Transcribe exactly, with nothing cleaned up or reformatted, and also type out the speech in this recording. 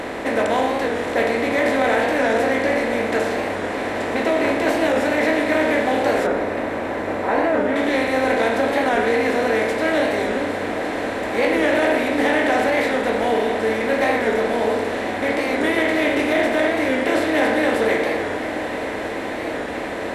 in the mouth that indicates your artery is ulcerated in the intestine. Without intestinal ulceration, you cannot get mouth ulcer. Other due to any other consumption or various other external things, any other inherent ulceration of the mouth, the inner cavity of the mouth, it immediately indicates that the intestine has been ulcerated.